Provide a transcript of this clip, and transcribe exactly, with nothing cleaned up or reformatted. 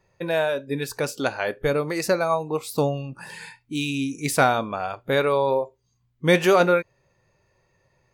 na diniscuss lahat, pero may isa lang akong gustong i- isama. Pero medyo ano